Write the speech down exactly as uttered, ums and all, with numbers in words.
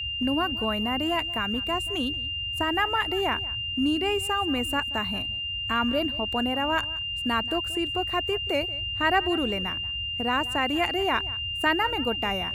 ᱱᱚᱶᱟ ᱜᱚᱭᱱᱟ ᱨᱮᱭᱟᱜ ᱠᱟᱹᱢᱤ ᱠᱟᱹᱥᱱᱤ ᱥᱟᱱᱟᱢᱟᱜ ᱨᱮᱭᱟᱜ ᱱᱤᱨᱟᱹᱭ ᱥᱟᱶ ᱢᱮᱥᱟᱜ ᱛᱟᱦᱮᱸ ᱾ ᱟᱢᱨᱮᱱ ᱦᱚᱯᱚᱱ ᱮᱨᱟᱣᱟᱜ ᱥᱱᱟᱛᱚᱠ ᱥᱤᱨᱯᱟᱹ ᱠᱷᱟᱹᱛᱤᱨ ᱛᱮ ᱦᱟᱨᱟᱵᱩᱨᱩ ᱞᱮᱱᱟ, ᱨᱟᱡᱽ ᱥᱟᱹᱨᱤᱭᱟᱜ ᱨᱮᱭᱟᱜ ᱥᱟᱱᱟᱢᱮ ᱜᱚᱴᱟᱭᱟ ᱾